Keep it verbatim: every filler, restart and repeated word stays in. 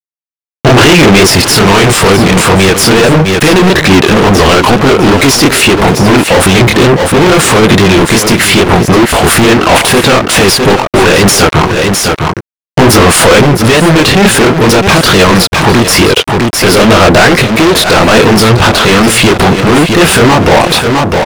Um regelmäßig zu neuen Folgen informiert zu werden, werde Mitglied in unserer Gruppe Logistik vier Punkt null auf LinkedIn oder folge den Logistik vier Punkt null Profilen auf Twitter, Facebook oder Instagram. Unsere Folgen werden mit Hilfe unserer Patreons produziert. Besonderer Dank gilt dabei unserem Patreon vier Punkt null der Firma Bord.